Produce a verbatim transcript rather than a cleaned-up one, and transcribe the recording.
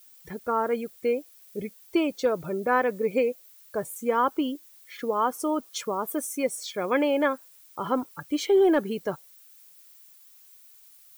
अन्धकारयुक्ते रिक्ते च भण्डारगृहे कस्यापि श्वासोच्छ्वासस्य श्रवणेन अहम् अतिशयेन भीतः।